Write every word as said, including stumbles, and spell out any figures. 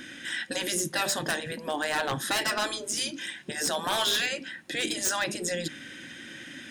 Les visiteurs sont arrivés de Montréal en fin d'avant-midi, ils ont mangé, puis ils ont été dirigés